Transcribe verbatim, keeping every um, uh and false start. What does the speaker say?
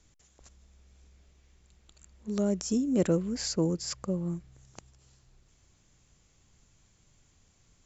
владимира высоцкого